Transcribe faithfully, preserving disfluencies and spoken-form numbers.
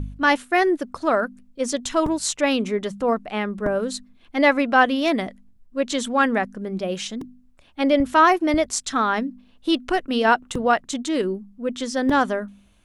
My friend the clerk is a total stranger to Thorpe Ambrose and everybody in it, which is one recommendation, and in five minutes' time he'd put me up to what to do, which is another.